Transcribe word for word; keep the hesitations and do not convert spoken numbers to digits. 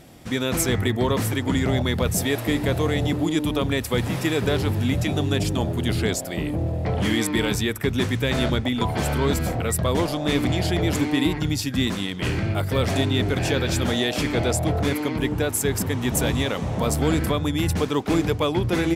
Комбинация приборов с регулируемой подсветкой, которая не будет утомлять водителя даже в длительном ночном путешествии. ю эс би-розетка для питания мобильных устройств, расположенная в нише между передними сиденьями. Охлаждение перчаточного ящика, доступное в комплектациях с кондиционером, позволит вам иметь под рукой до полутора литров